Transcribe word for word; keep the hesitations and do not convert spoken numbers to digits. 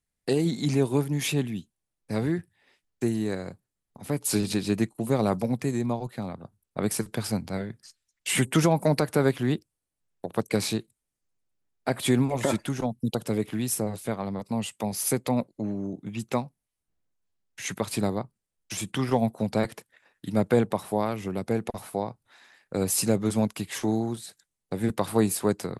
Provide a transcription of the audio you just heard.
et il est revenu chez lui. T'as vu? C'est, euh, en fait, c'est- j'ai j'ai découvert la bonté des Marocains là-bas, avec cette personne, t'as vu? Je suis toujours en contact avec lui, pour pas te cacher. Actuellement, je suis toujours en contact avec lui. Ça va faire là maintenant, je pense, sept ans ou huit ans que je suis parti là-bas. Je suis toujours en contact. Il m'appelle parfois, je l'appelle parfois. Euh, s'il a besoin de quelque chose, t'as vu, parfois il souhaite, euh,